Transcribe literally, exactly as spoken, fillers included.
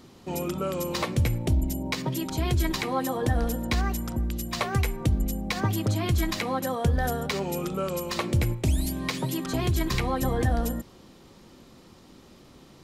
For love. I keep changing for your love. I keep changing for your love. Your love. I keep changing for your love.